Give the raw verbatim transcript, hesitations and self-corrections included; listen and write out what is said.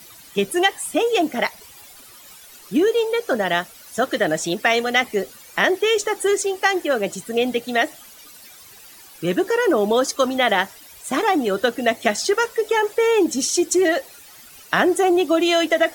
月額せんえんから。ユーリンネットなら速度の心配もなく安定した通信環境が実現できます。ウェブからのお申し込みならさらにお得なキャッシュバックキャンペーン実施中。安全にご利用いただく